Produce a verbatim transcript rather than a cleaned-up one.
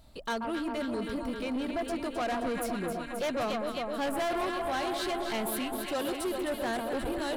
আগ্রহীদের মধ্য থেকে নির্বাচিত করা হয়েছিল এবং হাজারো খোয়াইশে আসি চলচ্চিত্রে তার অভিনয়